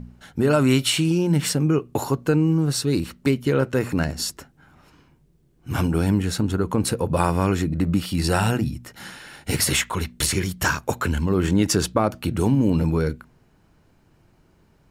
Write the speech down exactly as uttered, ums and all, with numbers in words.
Byla větší, než jsem byl ochoten ve svých pěti letech nést. Mám dojem, že jsem se dokonce obával, že kdybych jí zahlíd, jak ze školy přilítá oknem ložnice zpátky domů, nebo jak...